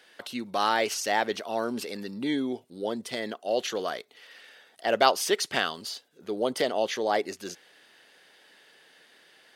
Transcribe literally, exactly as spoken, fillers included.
to you by Savage Arms and the new one ten Ultralight. At about six pounds, the one ten Ultralight is designed